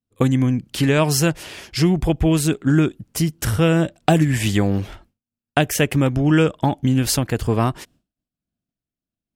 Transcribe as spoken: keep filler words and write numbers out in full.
Honeymoon Killers. Je vous propose le titre Alluvion. Aksak Maboul en mille neuf cent quatre-vingts.